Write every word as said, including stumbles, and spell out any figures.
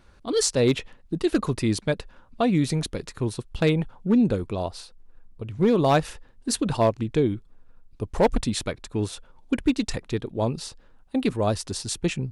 On this stage, the difficulty is met by using spectacles of plain window glass, but in real life this would hardly do. The property spectacles would be detected at once and give rise to suspicion.